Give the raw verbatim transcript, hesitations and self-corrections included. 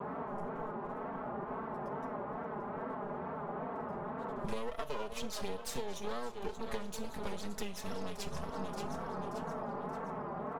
There are other options here too as well, but we're going to talk about in detail later on. Later on, later on.